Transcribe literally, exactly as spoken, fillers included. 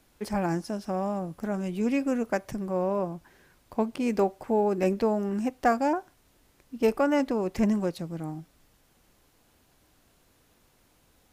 잘 안 써서 그러면 유리그릇 같은 거 거기 넣고 냉동했다가 이게 꺼내도 되는 거죠, 그럼.